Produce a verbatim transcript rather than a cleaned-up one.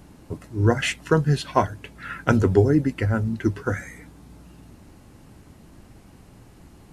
rushed from his heart, and the boy began to pray.